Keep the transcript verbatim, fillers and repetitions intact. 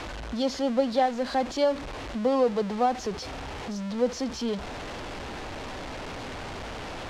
Если бы я захотел, было бы двадцать с двадцати.